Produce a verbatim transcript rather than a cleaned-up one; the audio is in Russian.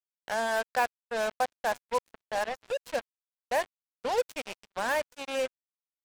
э, как э, подсказ, в общем-то, растущих, да, дочери и матери,